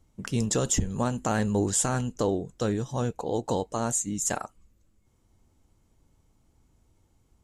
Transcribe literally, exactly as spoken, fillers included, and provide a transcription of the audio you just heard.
唔見左荃灣大帽山道對開嗰個巴士站